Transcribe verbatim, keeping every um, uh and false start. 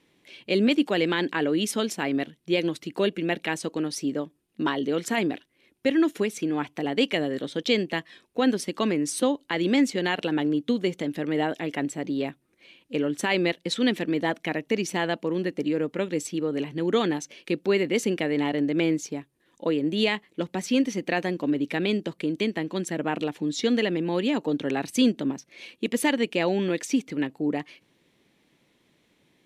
El médico alemán Alois Alzheimer diagnosticó el primer caso conocido, mal de Alzheimer, pero no fue sino hasta la década de los ochenta cuando se comenzó a dimensionar la magnitud de esta enfermedad alcanzaría. El Alzheimer es una enfermedad caracterizada por un deterioro progresivo de las neuronas que puede desencadenar en demencia. Hoy en día, los pacientes se tratan con medicamentos que intentan conservar la función de la memoria o controlar síntomas, y a pesar de que aún no existe una cura,